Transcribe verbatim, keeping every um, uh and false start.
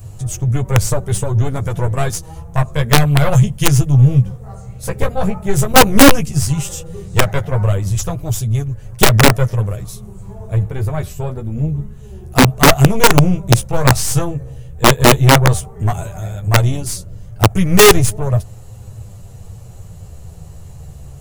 que descobriu pressão, o pessoal de olho na Petrobras, para pegar a maior riqueza do mundo. Isso aqui é a maior riqueza, a maior mina que existe, é a Petrobras. Estão conseguindo quebrar a Petrobras, a empresa mais sólida do mundo, a, a, a número um em exploração é, é, em águas ma, é, marinhas, a primeira exploração.